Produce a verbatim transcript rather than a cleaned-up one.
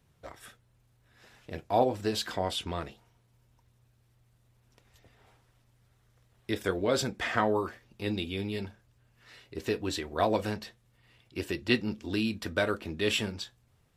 stuff. And all of this costs money. If there wasn't power in the union, if it was irrelevant, if it didn't lead to better conditions,